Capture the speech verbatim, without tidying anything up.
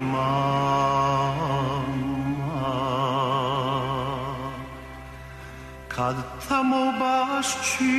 Mama, kad tamo baš